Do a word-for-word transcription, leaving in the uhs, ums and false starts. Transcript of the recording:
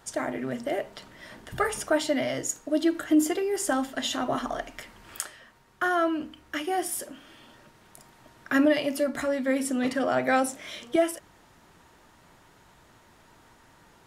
Started with it. The first question is, would you consider yourself a shopaholic? Um, I guess I'm gonna answer probably very similarly to a lot of girls. Yes.